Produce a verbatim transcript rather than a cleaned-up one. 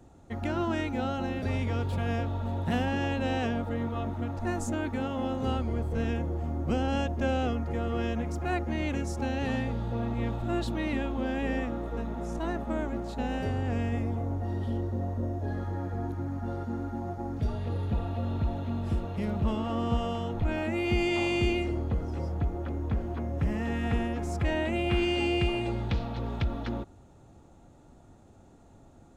You're going on an ego trip, and everyone protests, so go along with it. But don't go and expect me to stay when you push me away. Then it's time for a change. You always escape.